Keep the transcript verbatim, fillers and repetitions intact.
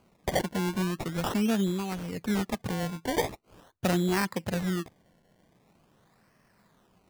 Keď ja som vnímala, že je tu nejaká príležitosť pre mňa ako pre ženu